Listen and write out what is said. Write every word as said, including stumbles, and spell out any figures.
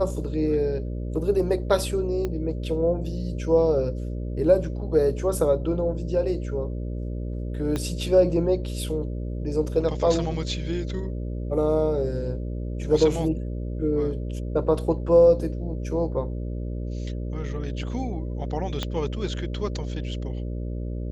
faudrait, euh, faudrait des mecs passionnés, des mecs qui ont envie, tu vois. euh, Et là, du coup, ben, tu vois, ça va te donner envie d'y aller, tu vois. Que si tu vas avec des mecs qui sont des entraîneurs Pas pas forcément ouf, motivé et tout. voilà, euh, tu vas dans une Forcément. équipe, Ouais. euh, tu n'as pas trop de potes et tout, tu vois ou pas? Ouais, je vois. Et du coup, en parlant de sport et tout, est-ce que toi, t'en fais du sport?